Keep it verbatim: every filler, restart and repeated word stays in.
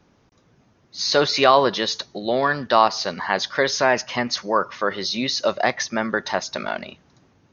Sociologist Lorne Dawson has criticized Kent's work for his use of ex-member testimony.